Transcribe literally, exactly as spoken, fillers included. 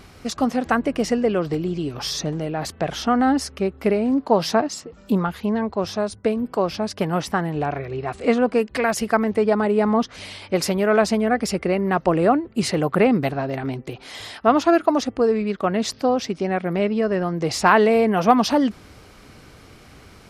desconcertante, que es el de los delirios, el de las personas que creen cosas, imaginan cosas, ven cosas que no están en la realidad. Es lo que clásicamente llamaríamos el señor o la señora que se cree en Napoleón y se lo creen verdaderamente. Vamos a ver cómo se puede vivir con esto, si tiene remedio, de dónde sale. Nos vamos al